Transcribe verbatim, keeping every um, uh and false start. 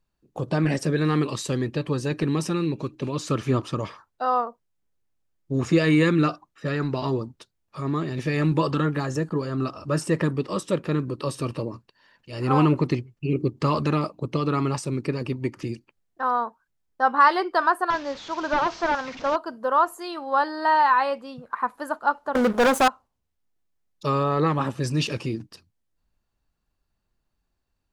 كنت اعمل حسابي ان انا اعمل اسايمنتات واذاكر مثلا، ما كنت بأثر فيها بصراحه. اه. وفي ايام لا، في ايام بعوض. فاهمه؟ يعني في ايام بقدر ارجع اذاكر وايام لا، بس هي كانت بتأثر، كانت بتأثر طبعا. يعني لو انا اه. ما كنتش بشتغل كنت هقدر كنت اقدر اعمل احسن من كده اكيد بكتير. اه. طب هل انت مثلا الشغل ده اثر على مستواك الدراسي ولا عادي حفزك اكتر للدراسة؟ آه لا، ما حفزنيش اكيد.